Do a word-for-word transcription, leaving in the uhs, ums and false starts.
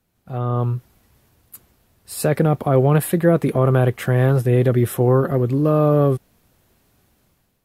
Um, second up, I want to figure out the automatic trans, the A W four. I would love